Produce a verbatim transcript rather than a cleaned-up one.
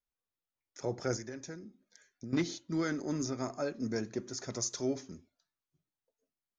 Frau Präsidentin! Nicht nur in unserer alten Welt gibt es Katastrophen.